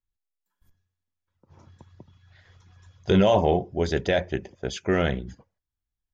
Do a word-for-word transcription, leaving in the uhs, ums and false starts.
The novel was adapted for screen.